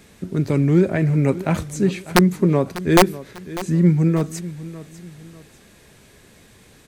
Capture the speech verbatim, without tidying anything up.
unter null einhundertachtzig fünfhundertelf siebenhundert